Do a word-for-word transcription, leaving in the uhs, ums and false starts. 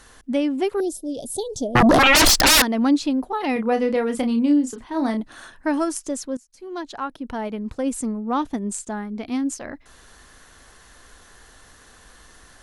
They vigorously assented, and rushed on, and when she inquired whether there was any news of Helen, her hostess was too much occupied in placing Rothenstein to answer.